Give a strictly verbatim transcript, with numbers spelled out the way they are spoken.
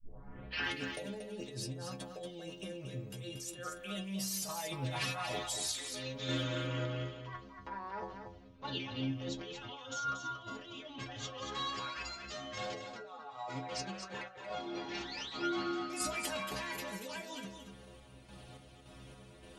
The enemy is not only in the gates, they're inside the house. It's like a pack of wild...